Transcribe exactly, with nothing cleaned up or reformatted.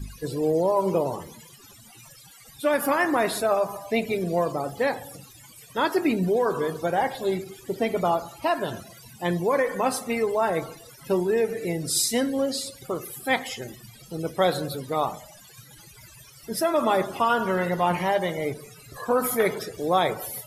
is long gone. So I find myself thinking more about death. Not to be morbid, but actually to think about heaven and what it must be like to live in sinless perfection in the presence of God. And some of my pondering about having a perfect life